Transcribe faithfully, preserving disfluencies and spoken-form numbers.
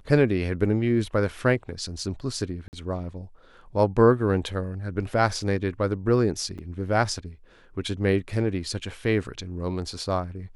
Kennedy had been amused by the frankness and simplicity of his rival, while Berger, in turn, had been fascinated by the brilliancy and vivacity which had made Kennedy such a favorite in Roman society.